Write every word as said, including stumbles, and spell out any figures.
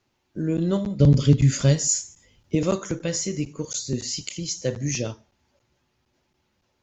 Le nom d'André Dufraisse évoque le passé des courses cyclistes à Bugeat.